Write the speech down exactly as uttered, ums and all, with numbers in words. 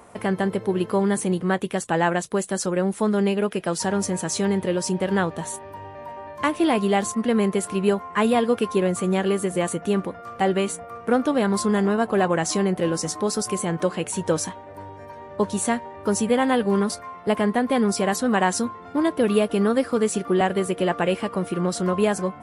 La cantante publicó unas enigmáticas palabras puestas sobre un fondo negro que causaron sensación entre los internautas. Ángela Aguilar simplemente escribió: hay algo que quiero enseñarles desde hace tiempo, tal vez, pronto veamos una nueva colaboración entre los esposos que se antoja exitosa. O quizá, consideran algunos, la cantante anunciará su embarazo, una teoría que no dejó de circular desde que la pareja confirmó su noviazgo,